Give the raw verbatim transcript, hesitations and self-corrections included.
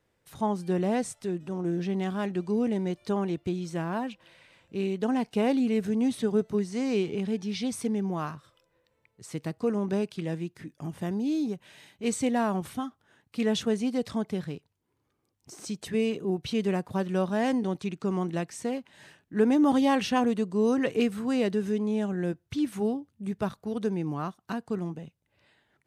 France de l'Est, dont le général de Gaulle aimait tant les paysages, et dans laquelle il est venu se reposer et rédiger ses mémoires. C'est à Colombey qu'il a vécu en famille, et c'est là, enfin, qu'il a choisi d'être enterré. Situé au pied de la Croix de Lorraine, dont il commande l'accès, le mémorial Charles de Gaulle est voué à devenir le pivot du parcours de mémoire à Colombey.